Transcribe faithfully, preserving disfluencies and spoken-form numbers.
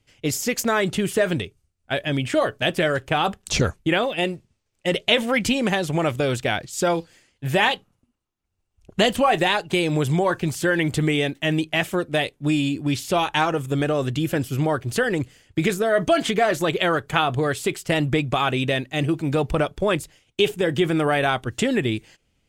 is six nine, two seventy. I, I mean, sure, that's Eric Cobb. Sure. You know, and and every team has one of those guys. So that that's why that game was more concerning to me, and, and the effort that we, we saw out of the middle of the defense was more concerning, because there are a bunch of guys like Eric Cobb who are six ten, big-bodied, and, and who can go put up points if they're given the right opportunity.